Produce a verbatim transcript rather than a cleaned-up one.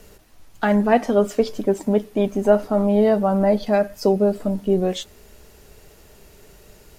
Ein weiteres wichtiges Mitglied dieser Familie war Melchior Zobel von Giebelstadt.